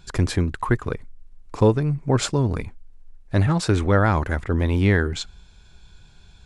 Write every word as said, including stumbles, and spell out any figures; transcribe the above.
is consumed quickly, clothing more slowly, and houses wear out after many years.